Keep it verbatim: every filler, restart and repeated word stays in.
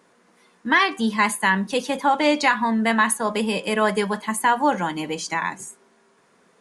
مردی هستم که کتاب جهان به مثابه اراده و تصور را نوشته است.